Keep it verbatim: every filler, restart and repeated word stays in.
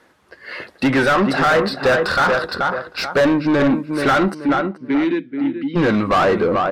Die Gesamtheit der Tracht spendenden Pflanzen bildet die Bienenweide.